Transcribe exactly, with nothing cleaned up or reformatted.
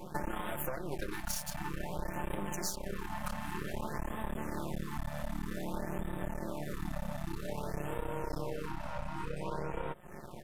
and now have fun with the next images.